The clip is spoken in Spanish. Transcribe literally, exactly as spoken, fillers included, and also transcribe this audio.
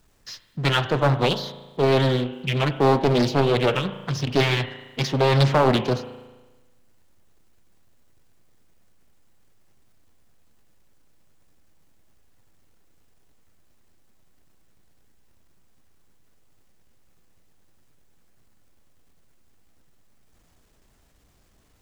The Last of Us dos fue el primer juego que me hizo llorar, así que es uno de mis favoritos.